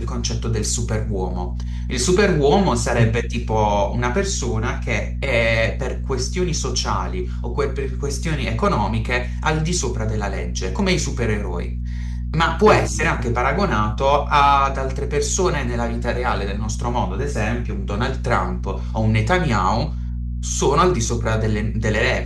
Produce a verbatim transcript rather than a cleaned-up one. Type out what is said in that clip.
il concetto del superuomo. Il superuomo sarebbe tipo una persona che è per questioni sociali o que- per questioni economiche al di sopra della legge, come i supereroi. Ma può essere anche paragonato ad altre persone nella vita reale del nostro mondo, ad esempio un Donald Trump o un Netanyahu, sono al di sopra delle, delle regole.